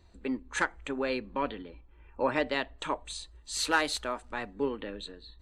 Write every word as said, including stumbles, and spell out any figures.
been trucked away bodily, or had their tops sliced off by bulldozers.